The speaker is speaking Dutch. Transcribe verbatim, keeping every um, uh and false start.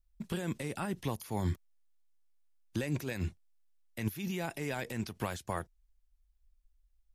Prem A I-platform. Lenklen, NVIDIA A I Enterprise Partner.